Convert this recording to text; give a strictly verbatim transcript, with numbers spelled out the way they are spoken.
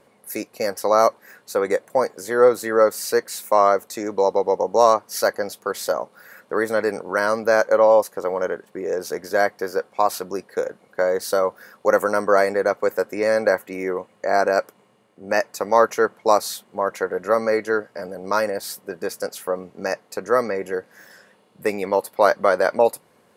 feet cancel out, so we get zero point zero zero six five two blah blah blah blah blah seconds per cell. The reason I didn't round that at all is because I wanted it to be as exact as it possibly could. Okay, so whatever number I ended up with at the end, after you add up met to marcher plus marcher to drum major, and then minus the distance from met to drum major, then you multiply it by that multi